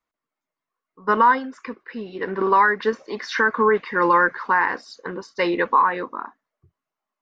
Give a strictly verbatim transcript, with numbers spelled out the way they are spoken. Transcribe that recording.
The Lions compete in the largest extracurricular class in the state of Iowa.